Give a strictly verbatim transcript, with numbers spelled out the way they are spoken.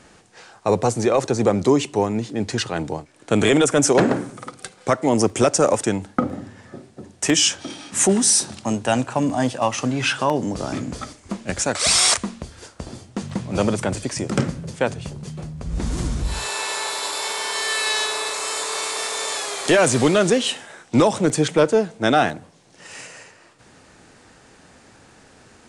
Aber passen Sie auf, dass Sie beim Durchbohren nicht in den Tisch reinbohren. Dann drehen wir das Ganze um, packen unsere Platte auf den Tischfuß. Und dann kommen eigentlich auch schon die Schrauben rein. Exakt. Und dann wird das Ganze fixiert. Fertig. Ja, Sie wundern sich? Noch eine Tischplatte? Nein, nein.